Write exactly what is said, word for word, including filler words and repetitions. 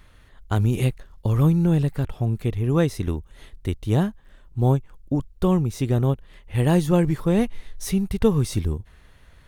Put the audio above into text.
আমি এক অৰণ্য এলেকাত সংকেত হেৰুৱাইছিলো তেতিয়া মই উত্তৰ মিচিগানত হেৰাই যোৱাৰ বিষয়ে চিন্তিত হৈছিলোঁ।